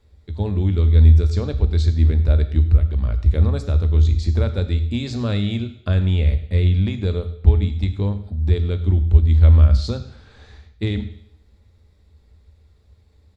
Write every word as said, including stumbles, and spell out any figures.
che con lui l'organizzazione potesse diventare più pragmatica. Non è stato così. Si tratta di Ismail Haniyeh, è il leader politico del gruppo di Hamas e